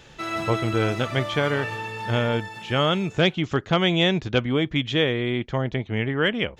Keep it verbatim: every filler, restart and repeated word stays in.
Welcome to Nutmeg Chatter. Uh, John, thank you for coming in to W A P J Torrington Community Radio.